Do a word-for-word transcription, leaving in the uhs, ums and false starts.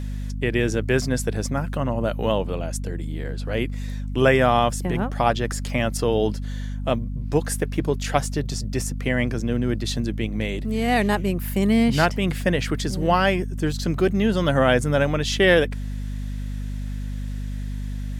It is a business that has not gone all that well over the last thirty years, right? Layoffs, yeah. big projects canceled, uh, books that people trusted just disappearing because no new editions are being made. Yeah, or not being finished. Not being finished, which is yeah. why there's some good news on the horizon that I want to share. That